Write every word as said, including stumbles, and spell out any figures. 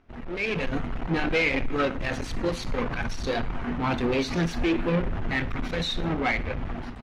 Later, Naber worked as a sports broadcaster, motivational speaker, and professional writer.